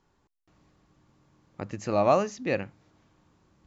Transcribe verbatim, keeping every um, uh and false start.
а ты целовалась сбера